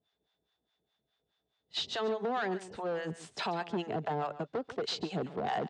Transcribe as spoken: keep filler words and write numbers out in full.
Shona Lawrence was talking about a book that she had read